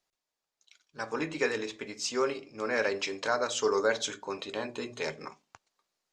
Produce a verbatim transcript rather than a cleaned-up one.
La politica delle spedizioni non era incentrata solo verso il continente interno.